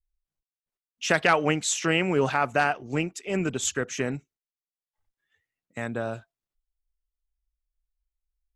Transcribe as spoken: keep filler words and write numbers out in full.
check out Wink's stream. We will have that linked in the description. And uh,